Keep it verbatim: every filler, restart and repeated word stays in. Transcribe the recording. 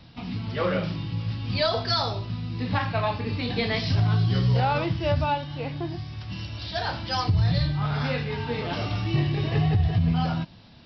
Jo du. Yoko. Du fattar varför du fick en extra hand. Ja, vi ser bara tre. Shut up, John Lennon. Ja, det blev ju fyra.